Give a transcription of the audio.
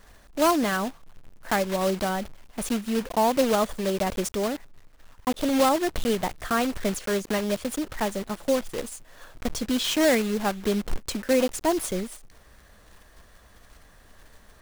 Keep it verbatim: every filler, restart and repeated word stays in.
"Well now," cried Wali Dad, as he viewed all the wealth laid at his door, "I can well repay that kind prince for his magnificent present of horses, but to be sure you have been put to great expenses."